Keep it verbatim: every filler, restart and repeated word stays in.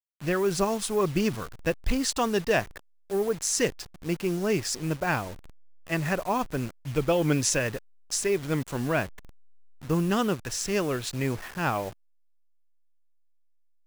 There was also a beaver that paced on the deck, or would sit, making lace in the bow, and had often, the bellman said, saved them from wreck, though none of the sailors knew how.